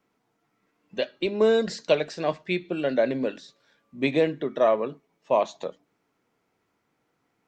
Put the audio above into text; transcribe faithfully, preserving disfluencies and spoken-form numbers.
The immense collection of people and animals began to travel faster.